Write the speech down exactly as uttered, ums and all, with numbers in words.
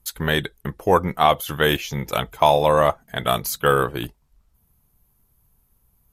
made important observations on cholera and on scurvy.